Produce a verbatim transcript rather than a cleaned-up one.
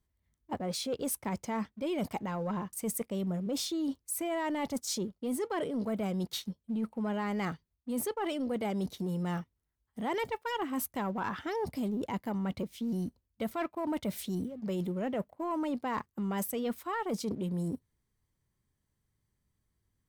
A ƙarshe iska ta daina kaɗawa sai suka yi murmushi sai rana ta ce, yanzu bari in gwada miki, ni kuma rana, yanzu bari in gwada miki nema. Rana ta fara haskawa a hankali akan matafiyi. Da farko matafiyi bai lura da komai ba amma sai ya fara jin ɗumi.